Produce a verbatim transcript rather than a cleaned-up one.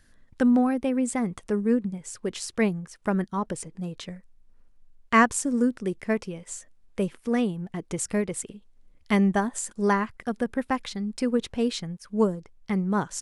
the more they resent the rudeness which springs from an opposite nature. Absolutely courteous, they flame at discourtesy, and thus lack of the perfection to which patience would and must